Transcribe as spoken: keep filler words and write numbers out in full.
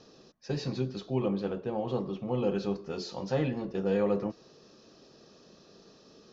Sessions ütles kuulamisel, et tema usaldus Muelleri suhtes on säilinud ja ta ei ole trump-